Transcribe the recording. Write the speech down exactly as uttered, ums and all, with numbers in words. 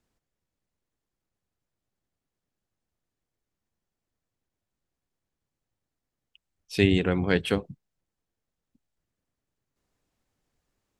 Sí, lo hemos hecho.